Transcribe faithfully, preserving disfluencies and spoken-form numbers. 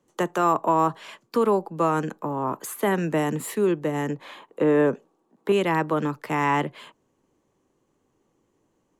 Tehát a, a torokban, a szemben, fülben, ö, pérában akár,